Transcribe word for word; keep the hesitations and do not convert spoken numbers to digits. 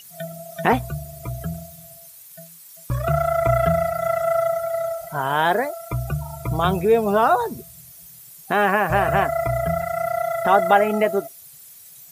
Eh? Are මං කිව්වේ මොනවද? හා හා හා හා. තවත් බලන්න